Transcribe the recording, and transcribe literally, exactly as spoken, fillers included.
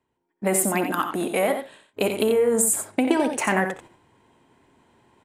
this might not be it. It is maybe like ten or